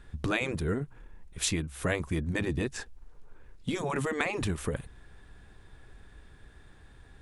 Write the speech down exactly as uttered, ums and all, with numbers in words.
blamed her, if she had frankly admitted it, you would have remained her friend.